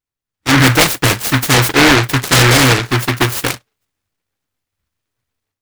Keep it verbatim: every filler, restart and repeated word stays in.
In the dustbag she tells all to tell Lionel who she gives her.